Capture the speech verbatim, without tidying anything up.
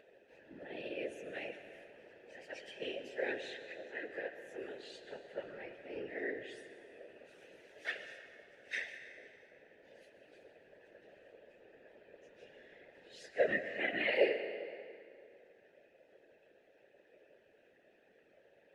I use my paintbrush because I've got so much stuff on my fingers. Just gonna kind of